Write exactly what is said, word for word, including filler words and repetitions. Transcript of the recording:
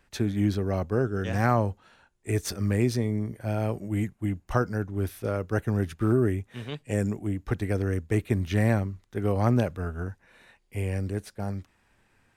to use a raw burger. Yeah. Now it's amazing. Uh, we, we partnered with uh, Breckenridge Brewery mm-hmm. and we put together a bacon jam to go on that burger, and it's gone